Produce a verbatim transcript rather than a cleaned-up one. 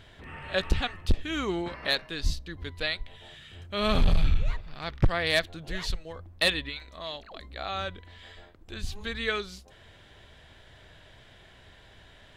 attempt two at this stupid thing. Ugh, I probably have to do some more editing. Oh my god. This video's